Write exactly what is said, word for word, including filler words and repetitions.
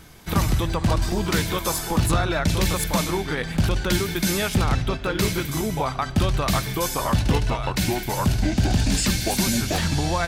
Кто-то под пудрой, кто-то в спортзале, а кто-то с подругой. Кто-то любит нежно, а кто-то любит грубо. А кто-то, а кто-то, а кто-то, а кто-то, а кто-то тусит по клубам. Бывает